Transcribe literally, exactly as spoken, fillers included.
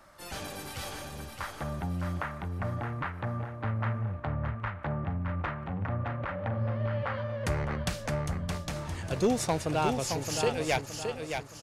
Het doel van vandaag was van vandaag, ja, ja,